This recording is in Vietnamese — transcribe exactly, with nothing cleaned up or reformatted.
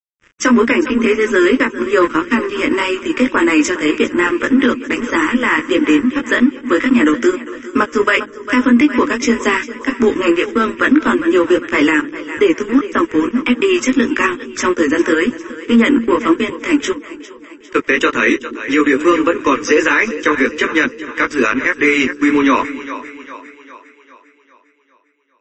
Trong bối cảnh kinh tế thế giới gặp nhiều khó khăn như hiện nay thì kết quả này cho thấy Việt Nam vẫn được đánh giá là điểm đến hấp dẫn với các nhà đầu tư. Mặc dù vậy, theo phân tích của các chuyên gia, các bộ ngành địa phương vẫn còn nhiều việc phải làm để thu hút dòng vốn ép đê i chất lượng cao trong thời gian tới. Ghi nhận của phóng viên Thành Trung. Thực tế cho thấy, nhiều địa phương vẫn còn dễ dãi trong việc chấp nhận các dự án ép đê i quy mô nhỏ.